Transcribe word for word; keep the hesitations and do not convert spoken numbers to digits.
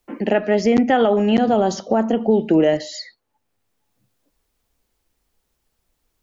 Representa la unió de les quatre cultures.